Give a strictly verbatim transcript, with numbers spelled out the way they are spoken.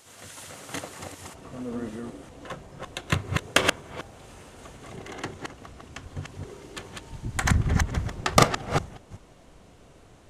on the rigger.